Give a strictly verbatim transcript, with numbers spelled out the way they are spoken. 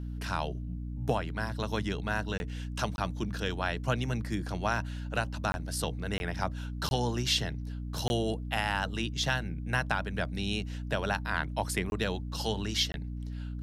ข่าวบ่อยมากแล้วก็เยอะมากเลยทำความคุ้นเคยไว้เพราะนี่มันคือคำว่ารัฐบาลผสมนั่นเองนะครับ coalition coalition หน้าตาเป็นแบบนี้แต่เวลาอ่านออกเสียงเร็ว coalition